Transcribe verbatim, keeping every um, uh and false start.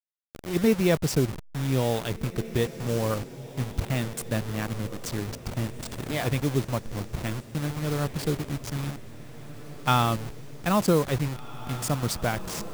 it made the episode feel, I think, a bit more intense than the animated series tends to. Yeah. I think it was much more tense than any other episode that we've seen. Um, and also, I think, in some respects,